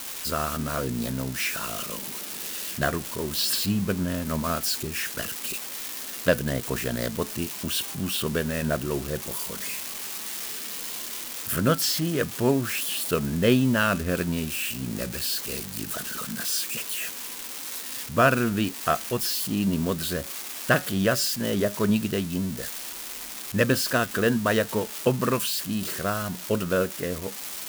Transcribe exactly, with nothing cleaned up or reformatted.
záhnal lněnou šálou. Na rukou stříbrné nomádské šperky, pevné kožené boty uspůsobené na dlouhé pochody. V noci je poušť to nejnádhernější nebeské divadlo na světě. Barvy a odstíny modře tak jasné jako nikde jinde. Nebeská klenba jako obrovský chrám od velkého